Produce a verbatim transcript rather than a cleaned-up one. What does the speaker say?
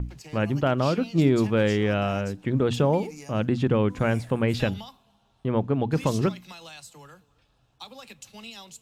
Và chúng ta nói rất nhiều về uh, chuyển đổi số, uh, digital transformation. Nhưng một cái một cái phần rất